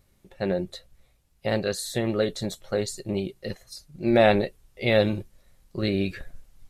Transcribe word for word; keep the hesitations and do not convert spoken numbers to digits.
pennant, and assumed Leighton's place in the Isthmian League.